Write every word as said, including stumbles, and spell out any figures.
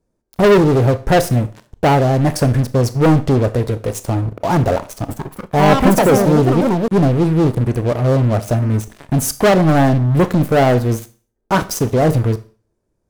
I really, really hope, personally, that uh, next time principals won't do what they did this time, and the last time. Uh, uh, principals really, really, really, you know, really, really can be the, our own worst enemies, and squatting around looking for hours was absolutely, I think, was